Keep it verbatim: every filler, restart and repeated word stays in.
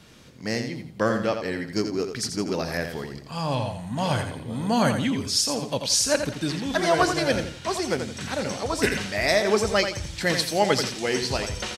Man, you burned up every goodwill piece of goodwill I had for you. Oh, Martin, Martin, you were so upset with this movie. I mean, I wasn't even, I wasn't even, I don't know, I wasn't mad. It wasn't like Transformers where it's like,